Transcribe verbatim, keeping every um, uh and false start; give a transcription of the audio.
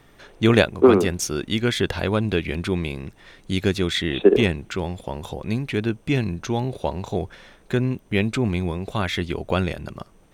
有两个关键词，嗯、一个是台湾的原住民，一个就是变装皇后。您觉得变装皇后跟原住民文化是有关联的吗？